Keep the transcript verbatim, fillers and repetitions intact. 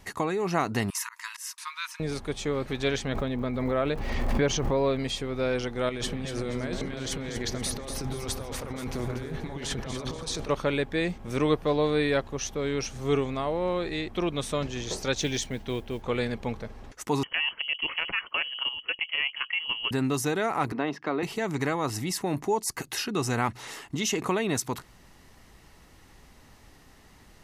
kolejorza Denisa Kels. Nie zaskoczyło, wiedzieliśmy jak oni będą grali. W pierwszej połowie mi się wydaje, że graliśmy niezły mecz. Mieliśmy jakieś tam sytuacje, dużo stało fragmentów gry. Mogliśmy tam zachować się trochę lepiej. W drugiej połowie jakoś to już wyrównało i trudno sądzić, straciliśmy tu, tu kolejne punkty. W poz- jeden do zera, a gdańska Lechia wygrała z Wisłą Płock trzy do zera. Dzisiaj kolejne spotkanie.